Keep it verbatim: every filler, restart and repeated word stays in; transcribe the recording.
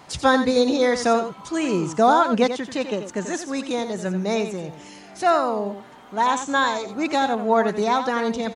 It's fun being here, so please go out and get your tickets because this weekend is amazing. So last night we got awarded, the Al Downing Tampa